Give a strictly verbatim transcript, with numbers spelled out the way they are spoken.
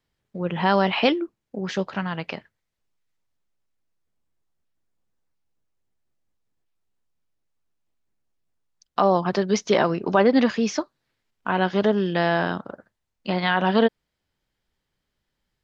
والهوا الحلو، وشكرا على كده. اه هتتبسطي قوي، وبعدين رخيصة على غير ال يعني على غير